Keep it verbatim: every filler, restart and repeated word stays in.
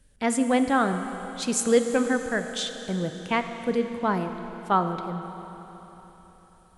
As he went on, she slid from her perch and with cat-footed quiet followed him.